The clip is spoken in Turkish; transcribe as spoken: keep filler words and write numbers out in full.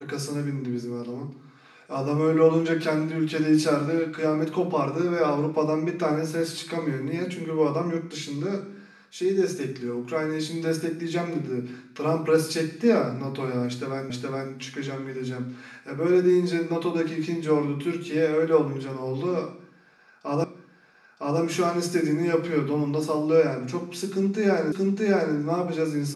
Arkasına bindi bizim adamın. Adam öyle olunca kendi ülkede içeride kıyamet kopardı ve Avrupa'dan bir tane ses çıkamıyor. Niye? Çünkü bu adam yurt dışında şeyi destekliyor. Ukrayna'yı şimdi destekleyeceğim dedi. Trump res çekti ya NATO'ya. İşte ben işte ben çıkacağım gideceğim. E böyle deyince NATO'daki ikinci ordu Türkiye, öyle olunca ne oldu? Adam adam şu an istediğini yapıyor. Donunda sallıyor yani. Çok sıkıntı yani. Sıkıntı yani. Ne yapacağız insan?